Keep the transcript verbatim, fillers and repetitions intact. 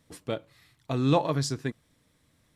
But a lot of us are thinking